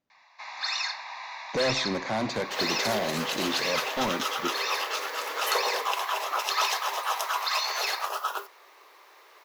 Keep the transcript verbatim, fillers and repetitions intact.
Thus, in the context of the times, it is abhorrent to the